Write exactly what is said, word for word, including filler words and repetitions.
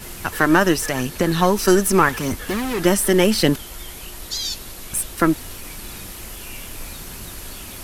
For Mother's Day, then Whole Foods Market. They're your destination. From